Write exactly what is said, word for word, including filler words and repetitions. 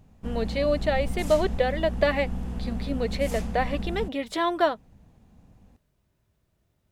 मुझे ऊंचाई से बहुत डर लगता है क्योंकि मुझे लगता है कि मैं गिर जाऊंगा।